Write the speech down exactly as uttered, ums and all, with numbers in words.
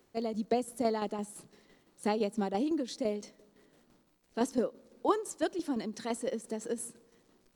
die Bestseller, das sei jetzt mal dahingestellt. Was für uns wirklich von Interesse ist, das ist,